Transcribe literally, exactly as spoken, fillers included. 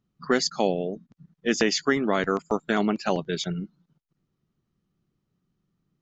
Chris Cole is a screenwriter for film and television.